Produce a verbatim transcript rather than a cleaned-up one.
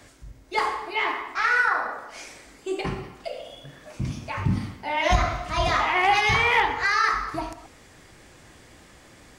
Ja, ja. Auw. Ja. Ja. Ja. Ja. Ja.